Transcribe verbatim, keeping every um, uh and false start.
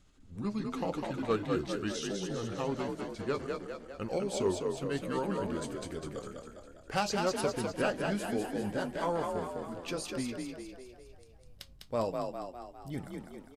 really complicated ideas based solely on how they fit together, and also to make your own ideas fit together better. Passing up something that useful and that powerful would just be, well, you know.